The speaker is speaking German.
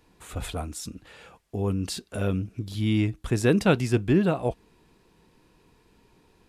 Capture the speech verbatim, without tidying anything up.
verpflanzen. Und ähm, je präsenter diese Bilder auch